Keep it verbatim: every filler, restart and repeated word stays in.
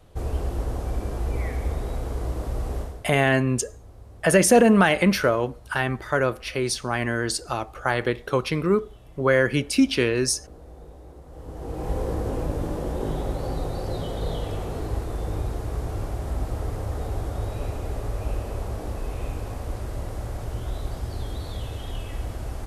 And as I said in my intro, I'm part of Chase Reiner's uh, private coaching group, where he teaches